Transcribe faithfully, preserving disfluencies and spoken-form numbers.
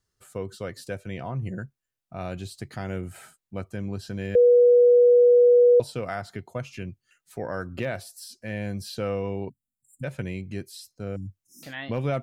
folks like Stephanie on here, uh, just to kind of let them listen in. Also ask a question for our guests. And so Stephanie gets the can I, lovely opportunity